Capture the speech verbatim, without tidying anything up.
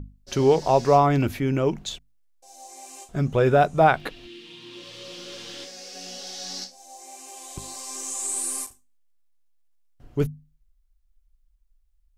tool, I'll draw in a few notes and play that back. With